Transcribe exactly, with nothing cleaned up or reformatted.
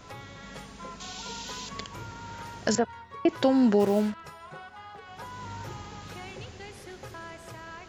Запусти Тумбурум.